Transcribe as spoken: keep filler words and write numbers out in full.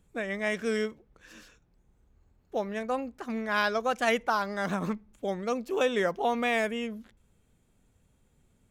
แต่ยังไงคือผมยังต้องทำงานแล้วก็ใช้ตังค์อะครับผมต้องช่วยเหลือพ่อแม่ที่